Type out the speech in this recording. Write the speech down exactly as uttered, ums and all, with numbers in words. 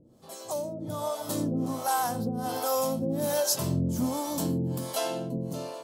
Oh, your little lies, I know there's truth.